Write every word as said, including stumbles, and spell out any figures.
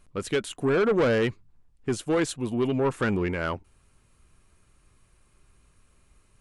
Let's get squared away. His voice was a little more friendly now.